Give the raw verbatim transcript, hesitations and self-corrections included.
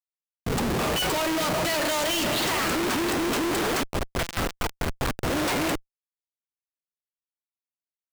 con los terroristas.